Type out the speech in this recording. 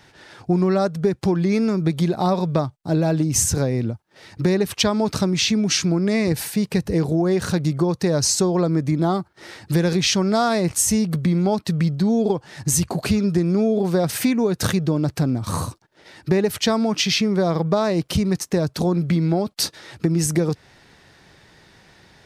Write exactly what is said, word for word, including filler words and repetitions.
הוא נולד בפולין בגיל ארבע, עלה לישראל. ב-אלף תשע מאות חמישים ושמונה הפיק את אירועי חגיגות העשור למדינה, ולראשונה הציג בימות בידור, זיקוקין דנור ואפילו את חידון התנ"ך. ב-אלף תשע מאות שישים וארבע הקים את תיאטרון בימות במסגרת